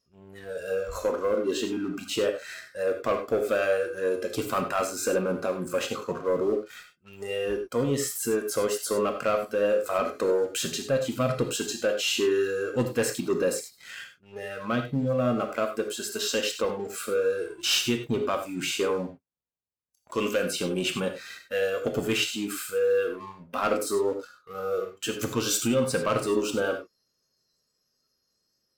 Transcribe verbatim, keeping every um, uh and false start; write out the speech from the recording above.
horror, jeżeli lubicie pulpowe takie fantasy z elementami właśnie horroru, to jest coś, co naprawdę warto przeczytać i warto przeczytać od deski do deski. Mike Mignola naprawdę przez te sześć tomów świetnie bawił się konwencją. Mieliśmy opowieści w bardzo, czy wykorzystujące bardzo różne